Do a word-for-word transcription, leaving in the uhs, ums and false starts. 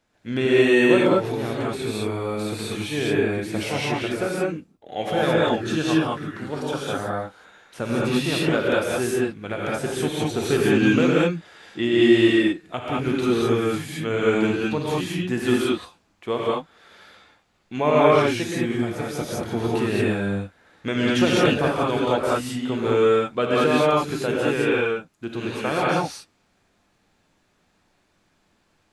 Mais ouais, ouais, pour revenir sur ce, ce sujet, ça change la personne. En fait, on tire un peu le pouvoir sur ça. Ça modifie un peu la, perce la perception qu'on se fait de nous-mêmes et un peu notre euh, point de vue des autres. Tu vois? Moi, je sais que ça, ça, ça provoquait euh, même tu vois, une part d'empathie, comme euh, bah déjà ce que tu as dit euh, de ton expérience.